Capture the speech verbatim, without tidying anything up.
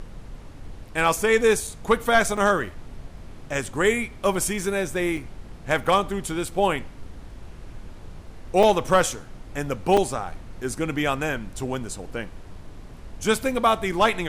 And I'll say this quick, fast, in a hurry. As great of a season as they have gone through to this point, all the pressure and the bullseye is going to be on them to win this whole thing. Just think about the Lightning